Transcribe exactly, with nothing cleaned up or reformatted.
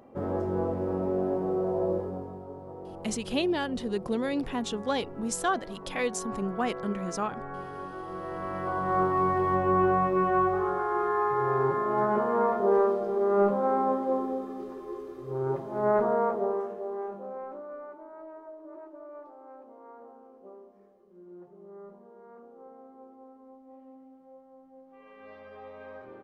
As he came out into the glimmering patch of light, we saw that he carried something white under his arm.